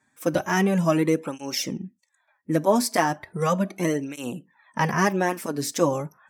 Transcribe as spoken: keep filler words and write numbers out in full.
For the annual holiday promotion, the boss tapped Robert L. May, an ad man for the store,